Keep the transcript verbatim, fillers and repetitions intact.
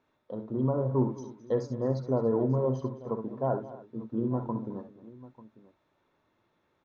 El clima de Rust es mezcla de húmedo subtropical y clima continental.